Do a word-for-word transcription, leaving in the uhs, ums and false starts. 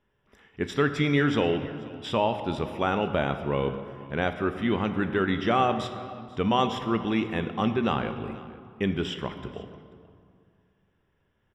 It's thirteen years old, soft as a flannel bathrobe, and after a few hundred dirty jobs, demonstrably and undeniably indestructible.